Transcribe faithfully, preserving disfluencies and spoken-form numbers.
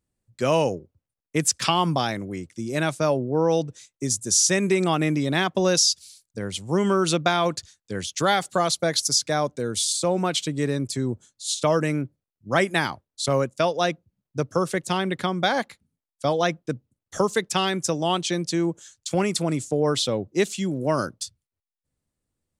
go. It's Combine Week. The N F L world is descending on Indianapolis. There's rumors about, there's draft prospects to scout. There's so much to get into starting right now. So it felt like the perfect time to come back. Felt like the perfect time to launch into twenty twenty-four. So if you weren't